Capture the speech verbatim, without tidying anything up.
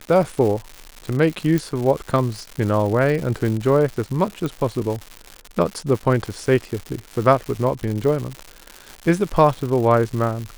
Therefore, to make use of what comes in our way and to enjoy it as much as possible, not to the point of satiety, for that would not be enjoyment, is the part of a wise man,